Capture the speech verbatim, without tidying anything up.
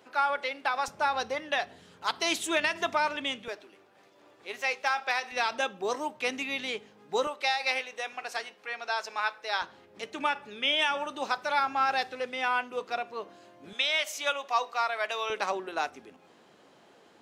ලංකාවට එන්න අවස්ථාව දෙන්න අතීස්සුවේ නැද්ද පාර්ලිමේන්තුව ඇතුලේ? ඒ නිසා ඉතා පැහැදිලි අද බොරු කෙඳිවිලි බොරු කෑ ගැහිලි දැම්මට සජිත් ප්‍රේමදාස මහත්තයා එතුමත් මේ අවුරුදු හතරමාර ඇතුලේ මේ ආණ්ඩුව කරපු මේ සියලු පෞකාර වැඩවලට හවුල් වෙලා තිබෙනවා.